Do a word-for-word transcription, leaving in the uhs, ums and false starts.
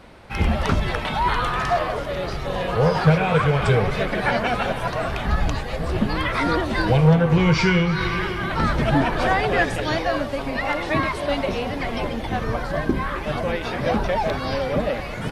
Or cut out if you want to. One runner blew a shoe. I'm trying to explain to them that they can. I'm trying to explain to Aiden that he can cut a. That's why you should go check it right away.